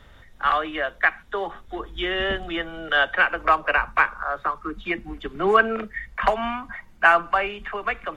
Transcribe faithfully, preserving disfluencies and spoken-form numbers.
ឲ្យកាត់ទោសពួកយើងមានថ្នាក់ដឹកនាំគណៈបកសង្គ្រោះជាតិមួយចំនួនធំដើម្បីធ្វើម៉េច